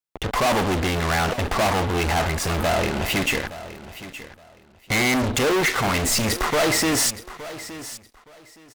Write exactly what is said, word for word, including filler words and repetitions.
to probably being around and probably having some value in the future. And Dogecoin sees prices